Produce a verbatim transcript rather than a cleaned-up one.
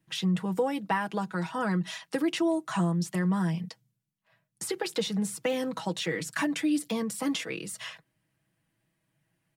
action to avoid bad luck or harm, the ritual calms their mind. Superstitions span cultures, countries, and centuries.